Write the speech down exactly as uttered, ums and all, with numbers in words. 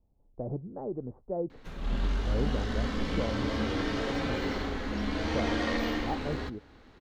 They had made a mistake. Oh, that makes you